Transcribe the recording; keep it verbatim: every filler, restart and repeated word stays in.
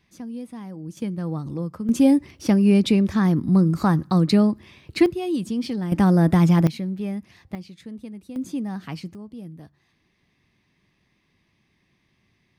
相约在无限的网络空间，相约 Dreamtime 梦幻澳洲。春天已经是来到了大家的身边，但是春天的天气呢还是多变的。